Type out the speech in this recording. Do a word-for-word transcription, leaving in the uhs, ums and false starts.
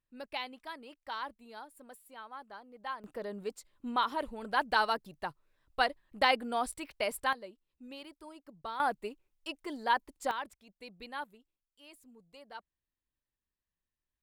ਮਕੈਨਿਕਾਂ ਨੇ ਕਾਰ ਦੀਆਂ ਸਮੱਸਿਆਵਾਂ ਦਾ ਨਿਦਾਨ ਕਰਨ ਵਿੱਚ ਮਾਹਰ ਹੋਣ ਦਾ ਦਾਅਵਾ ਕੀਤਾ ਪਰ ਡਾਇਗਨੌਸਟਿਕ ਟੈਸਟਾਂ ਲਈ ਮੇਰੇ ਤੋਂ ਇੱਕ ਬਾਂਹ ਅਤੇ ਇੱਕ ਲੱਤ ਚਾਰਜ ਕੀਤੇ ਬਿਨਾਂ ਵੀ ਇਸ ਮੁੱਦੇ ਦਾ